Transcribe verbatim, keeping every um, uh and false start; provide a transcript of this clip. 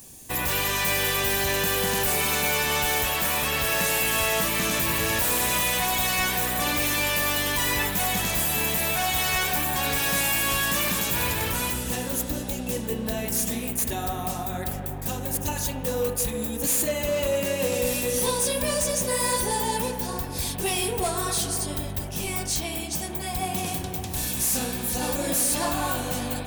Streets dark, colors clashing, no two the same. Thousand roses never apart, brainwashes dirt, can't change the name. Sunflowers sun,